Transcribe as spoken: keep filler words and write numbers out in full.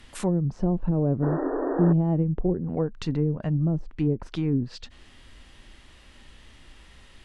For himself, however, he had important work to do and must be excused.